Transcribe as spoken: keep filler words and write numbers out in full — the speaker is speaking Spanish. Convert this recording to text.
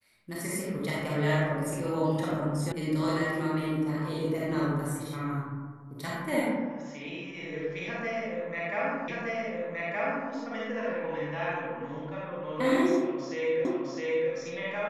No sé si escuchaste hablar, porque sé que hubo mucha promoción en toda Latinoamérica. El Eternauta se llama. ¿Escuchaste? Sí, eh, fíjate, me acaban, fíjate, me acaban justamente de recomendarlo. Nunca lo, no lo he Ah, visto, no sé, pero sí me acaban